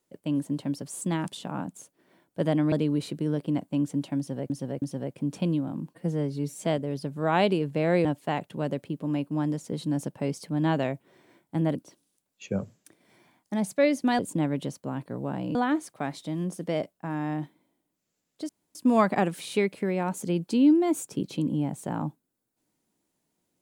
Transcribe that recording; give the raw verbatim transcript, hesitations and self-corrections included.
at things in terms of snapshots, but then in reality we should be looking at things in terms of a, of a, of a continuum, because as you said, there's a variety of variable effect whether people make one decision as opposed to another, and that it's sure. And I suppose my it's never just black or white. The last question is a bit uh, just more out of sheer curiosity. Do you miss teaching E S L?